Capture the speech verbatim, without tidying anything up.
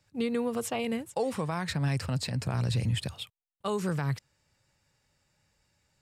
nu noemen? Wat zei je net? Overwaakzaamheid van het centrale zenuwstelsel. Overwaakzaamheid.